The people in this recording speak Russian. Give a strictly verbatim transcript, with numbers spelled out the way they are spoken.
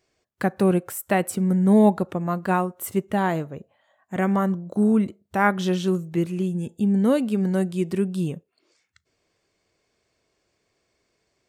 который, кстати, много помогал Цветаевой. Роман Гуль также жил в Берлине и многие-многие другие.